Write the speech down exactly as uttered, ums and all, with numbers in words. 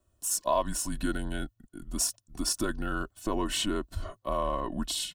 obviously getting it, the, the Stegner Fellowship, uh, which